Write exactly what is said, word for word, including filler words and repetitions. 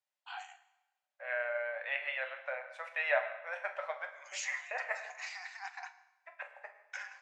آه، ايه هي اللي انت شفت ايه يا عم؟ انت خضتني.